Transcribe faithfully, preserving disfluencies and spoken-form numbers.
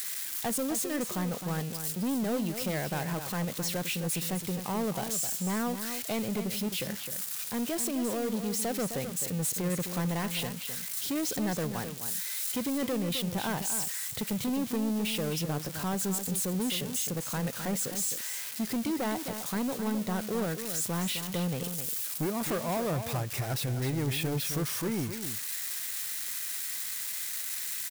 As a listener to Climate One, we know you care about how climate disruption is affecting all of us, now and into the future. I'm guessing you already do several things in the spirit of climate action. Here's another one. Giving a donation to us to continue bringing you shows about the causes and solutions to the climate crisis. You can do that at climate one dot org slash donate. We offer all our podcasts and radio shows for free.